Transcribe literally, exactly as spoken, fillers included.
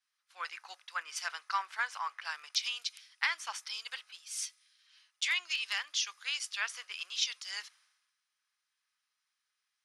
for the COP twenty-seven conference on climate change and sustainable peace. During the event, Shukri stressed the initiative